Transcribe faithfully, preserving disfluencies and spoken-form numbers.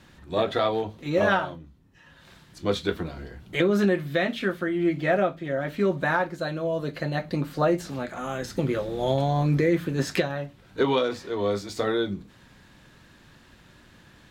A lot of travel. Yeah. Um, it's much different out here. It was an adventure for you to get up here. I feel bad because I know all the connecting flights. I'm like, ah, oh, it's going to be a long day for this guy. It was. It was. It started